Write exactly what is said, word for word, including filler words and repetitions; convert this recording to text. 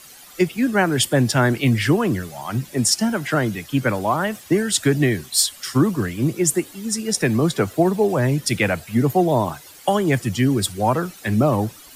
If you'd rather spend time enjoying your lawn instead of trying to keep it alive, there's good news. TruGreen is the easiest and most affordable way to get a beautiful lawn. All you have to do is water and mow